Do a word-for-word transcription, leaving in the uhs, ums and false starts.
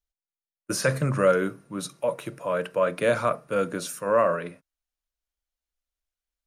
The second row was occupied by Gerhard Berger's Ferrari.